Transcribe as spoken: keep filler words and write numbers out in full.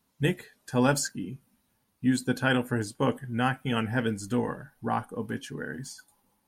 Nick Talevsky used the title for his book "Knocking on Heaven's Door: Rock Obituaries".